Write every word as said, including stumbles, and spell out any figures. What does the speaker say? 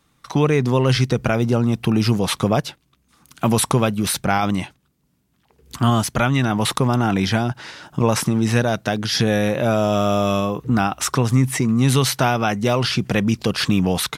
Skôr je dôležité pravidelne tú lyžu voskovať a voskovať ju správne. Správne navoskovaná lyža vlastne vyzerá tak, že na sklznici nezostáva ďalší prebytočný vosk.